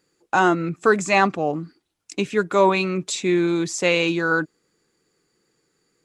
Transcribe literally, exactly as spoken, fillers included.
um, for example, if you're going to say you're